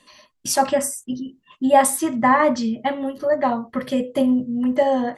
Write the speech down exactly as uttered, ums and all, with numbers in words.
Só que a, e, e a cidade é muito legal, porque tem muita.